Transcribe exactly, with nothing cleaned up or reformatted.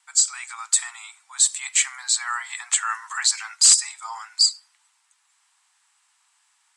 Its legal attorney was future Missouri Interim President Steve Owens.